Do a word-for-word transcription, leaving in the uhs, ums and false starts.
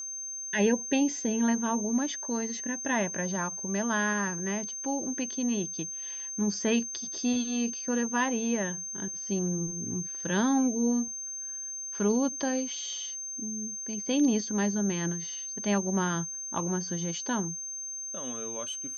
Aí eu pensei em levar algumas coisas para a praia, para já comer lá, né? Tipo um piquenique. Não sei o que, que, que eu levaria. Assim, um frango, frutas. Hum, Pensei nisso, mais ou menos. Você tem alguma, alguma sugestão? Então, eu acho que